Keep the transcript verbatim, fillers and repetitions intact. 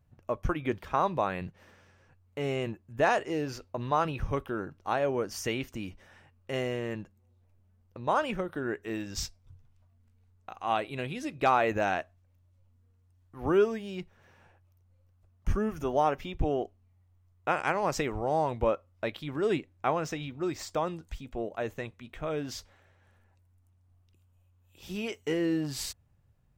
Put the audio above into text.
a pretty good combine. And that is Amani Hooker, Iowa safety. And Amani Hooker is, uh, you know, he's a guy that really proved a lot of people, I, I don't want to say wrong, but like he really, I want to say he really stunned people, I think, because he is